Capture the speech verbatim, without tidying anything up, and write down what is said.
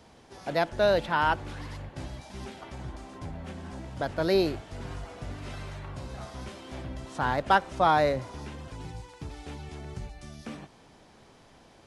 อะแดปเตอร์ชาร์จแบตเตอรี่สายปลั๊กไฟ